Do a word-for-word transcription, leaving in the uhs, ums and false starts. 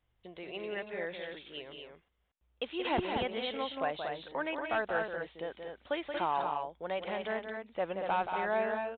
can do any repairs for you. If you have any additional questions or need further assistance, please call one eight hundred, seven five zero,